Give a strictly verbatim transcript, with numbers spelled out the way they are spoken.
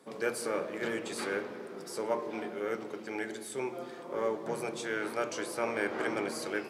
Деца, играючи се sa ovakvom edukativnom igricom, upoznaće značaj same primarne selekcije.